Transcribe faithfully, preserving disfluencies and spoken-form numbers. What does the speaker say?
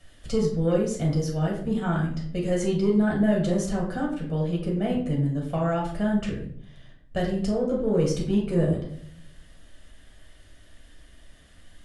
his boys and his wife behind, because he did not know just how comfortable he could make them in the far-off country. But he told the boys to be good,